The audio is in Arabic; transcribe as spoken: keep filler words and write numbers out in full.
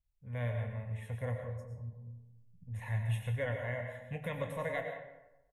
لا لا ما مش فاكرها خالص. لا، مش فاكرها الحقيقة. ممكن بتفرج على